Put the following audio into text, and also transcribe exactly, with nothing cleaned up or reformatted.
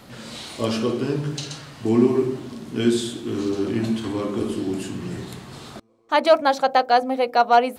Աշխատենք բոլոր այս իմ թվարկած ուղղություններով։ Հաջորդն աշխատակազմի ղեկավարի